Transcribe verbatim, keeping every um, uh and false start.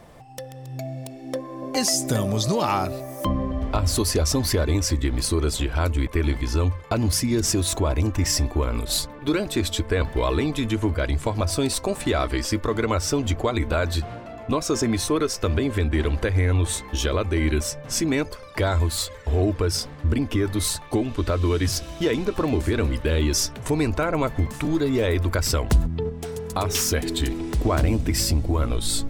Estamos no ar. A Associação Cearense de Emissoras de Rádio e Televisão anuncia seus quarenta e cinco anos. Durante este tempo, além de divulgar informações confiáveis e programação de qualidade, nossas emissoras também venderam terrenos, geladeiras, cimento, carros, roupas, brinquedos, computadores e ainda promoveram ideias, fomentaram a cultura e a educação. Acerte, quarenta e cinco anos.